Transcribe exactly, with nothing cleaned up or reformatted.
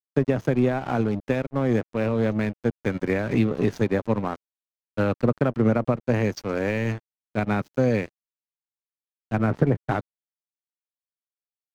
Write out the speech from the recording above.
ya sería a lo interno y después obviamente tendría y, y sería formal. Pero creo que la primera parte es eso, es ganarse, ganarse el estatus.